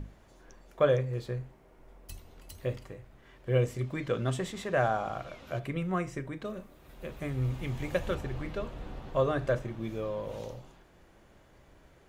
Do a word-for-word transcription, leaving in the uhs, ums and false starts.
¿Cuál es ese? Este. Pero el circuito, no sé si será... Aquí mismo hay circuito. En, ¿implica esto el circuito? ¿O dónde está el circuito?